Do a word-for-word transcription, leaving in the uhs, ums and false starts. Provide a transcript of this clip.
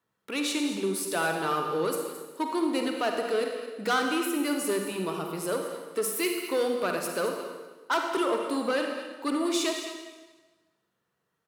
پریشین بلو star ناو اوس حکم دِنہٕ پتہٕ کٔر گاندھی سٕنٛدٮ۪و ذٲتی محٲفِظو تہٕ سکھ قوم پرستو اکتٕرہ اکتوبر کُنوُہ شیتھ۔